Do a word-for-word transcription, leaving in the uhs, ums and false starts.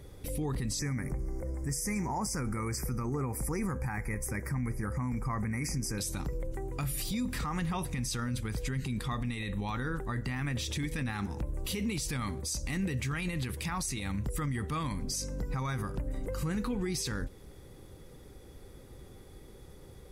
for consuming. The same also goes for the little flavor packets that come with your home carbonation system. A few common health concerns with drinking carbonated water are damaged tooth enamel, kidney stones, and the drainage of calcium from your bones. However, clinical research